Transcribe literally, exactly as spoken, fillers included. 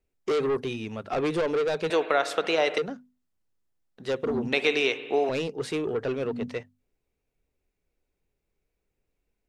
एक रोटी की कीमत। अभी जो अमेरिका के जो उपराष्ट्रपति आए थे ना जयपुर हाँ। घूमने के लिए, वो वहीं उसी होटल में रुके थे।